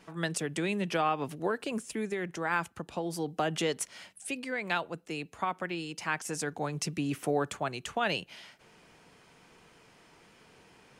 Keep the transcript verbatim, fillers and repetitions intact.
Governments are doing the job of working through their draft proposal budgets, figuring out what the property taxes are going to be for twenty twenty.